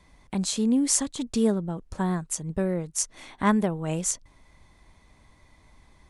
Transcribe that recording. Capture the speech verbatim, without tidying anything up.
and she knew such a deal about plants and birds and their ways.